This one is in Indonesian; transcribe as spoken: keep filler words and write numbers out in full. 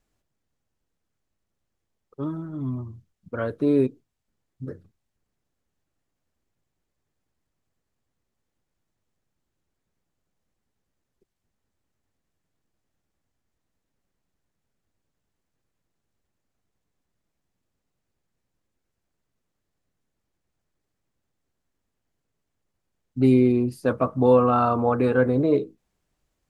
Hmm, berarti di sepak bola modern ini